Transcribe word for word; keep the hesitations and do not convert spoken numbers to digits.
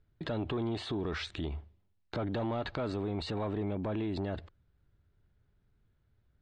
Антоний Сурожский. Когда мы отказываемся во время болезни от